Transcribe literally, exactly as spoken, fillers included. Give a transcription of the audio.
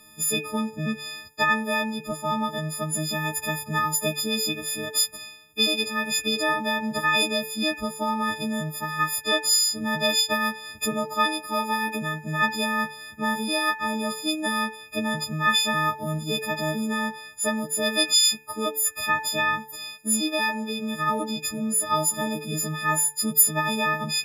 Die Sekunden, dann werden die Performerinnen vom Sicherheitskräften aus der Kirche geführt. Wenige Tage später werden drei der vier PerformerInnen verhaftet. Nadezhda Tolokonnikova, genannt Nadja, Maria Aljochyna, genannt Mascha und Ekaterina Samutsevich, kurz Katja. Sie werden wegen Rauditums aus religiösem Hass zu zwei Jahren